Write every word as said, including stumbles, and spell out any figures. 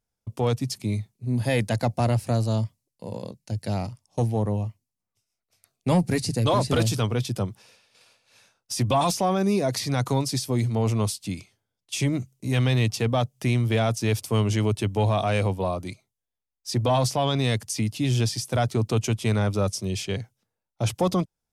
poetický. Hej, taká parafráza, o, taká hovorová. No, prečítaj, No, prečítaj. prečítam, prečítam. Si blahoslavený, ak si na konci svojich možností. Čím je menej teba, tým viac je v tvojom živote Boha a jeho vlády. Si blahoslavený, ak cítiš, že si stratil to, čo ti je najvzácnejšie. Až potom